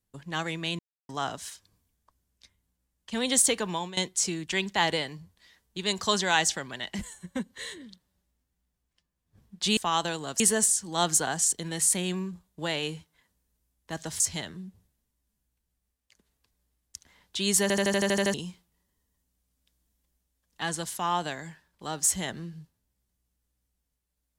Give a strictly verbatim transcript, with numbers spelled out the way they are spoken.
now remain in love. Can we just take a moment to drink that in? Even close your eyes for a minute. Jesus, Father loves. Jesus loves us in the same way that the him. Jesus as a father loves him.